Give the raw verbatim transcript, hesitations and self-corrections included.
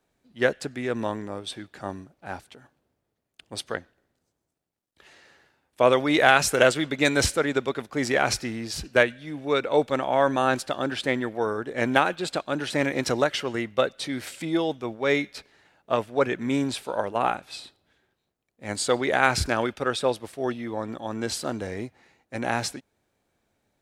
yet to be among those who come after. Let's pray. Father, we ask that as we begin this study of the book of Ecclesiastes, that you would open our minds to understand your word, and not just to understand it intellectually, but to feel the weight of what it means for our lives. And so we ask now, we put ourselves before you on, on this Sunday and ask that